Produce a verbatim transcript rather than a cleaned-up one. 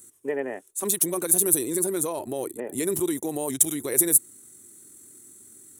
네네네. 삼십 중반까지 사시면서 인생 살면서 뭐 네. 예능 프로도 있고 뭐 유튜브도 있고 에스엔에스